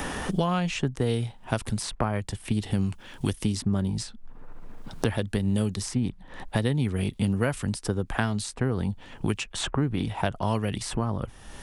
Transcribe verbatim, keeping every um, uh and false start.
Why should they have conspired to feed him with these moneys? There had been no deceit, at any rate in reference to the pound sterling which Scrooby had already swallowed.